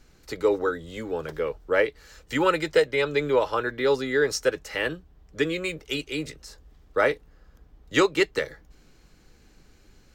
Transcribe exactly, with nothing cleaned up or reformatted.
to go where you want to go, right? If you want to get that damn thing to one hundred deals a year instead of ten, then you need eight agents, right? You'll get there.